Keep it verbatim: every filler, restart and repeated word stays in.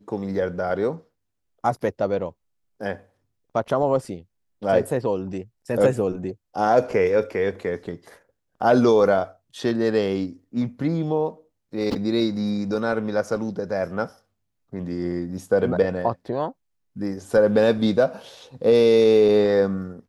miliardario. Aspetta però, Eh, facciamo così, vai. senza i soldi, senza i Ok. soldi. Ah, ok, ok, ok, ok. Allora, sceglierei il primo e direi di donarmi la salute eterna, quindi di stare Beh, bene, ottimo. di stare bene a vita. E,